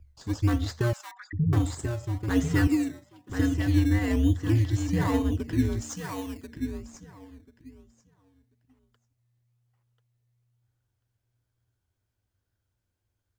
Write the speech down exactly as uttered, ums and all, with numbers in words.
Uma distância, uma distância, vai ser vai ser né? É muito prejudicial para a criança.